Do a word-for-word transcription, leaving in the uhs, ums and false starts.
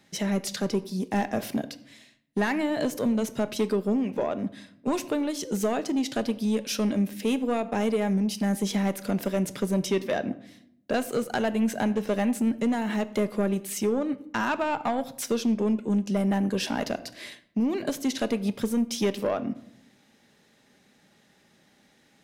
Sicherheitsstrategie eröffnet. Lange ist um das Papier gerungen worden. Ursprünglich sollte die Strategie schon im Februar bei der Münchner Sicherheitskonferenz präsentiert werden. Das ist allerdings an Differenzen innerhalb der Koalition, aber auch zwischen Bund und Ländern gescheitert. Nun ist die Strategie präsentiert worden.